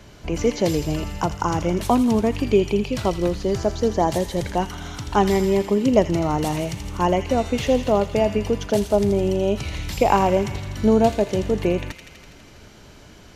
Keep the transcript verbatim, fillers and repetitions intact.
से चली गईं। अब आर्यन और नोरा की डेटिंग की खबरों से सबसे ज़्यादा झटका अनन्या को ही लगने वाला है। हालांकि ऑफिशियल तौर पे अभी कुछ कंफर्म नहीं है कि आर्यन नोरा फतेही को डेट